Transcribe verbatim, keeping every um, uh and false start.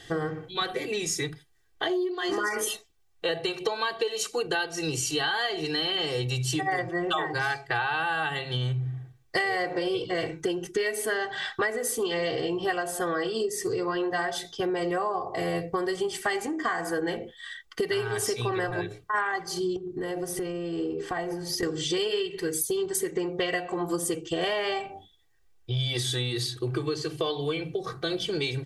Hum. Uma delícia. Aí, mas assim, Mas é, tem que tomar aqueles cuidados iniciais, né? De tipo, é salgar a verdade. carne. É, bem, é, tem que ter essa. Mas assim, é, em relação a isso, eu ainda acho que é melhor é, quando a gente faz em casa, né? Porque daí Ah, você sim, come à verdade. vontade, né? Você faz do seu jeito, assim, você tempera como você quer. Isso, isso. O que você falou é importante mesmo.